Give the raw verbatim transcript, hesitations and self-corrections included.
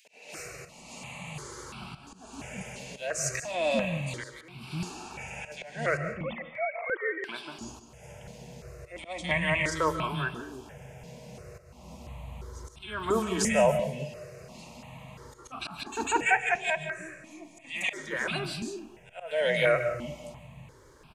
Let's go. Turn yourself over. You're moving yourself. Did you get damage? Oh, there we go.